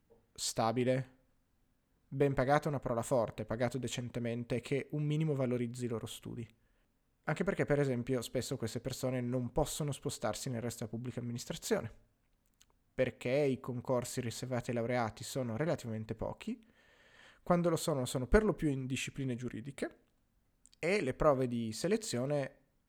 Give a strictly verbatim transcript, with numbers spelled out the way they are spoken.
stabile, ben pagato è una parola forte, pagato decentemente, che un minimo valorizzi i loro studi. Anche perché, per esempio, spesso queste persone non possono spostarsi nel resto della pubblica amministrazione, perché i concorsi riservati ai laureati sono relativamente pochi, quando lo sono sono per lo più in discipline giuridiche, e le prove di selezione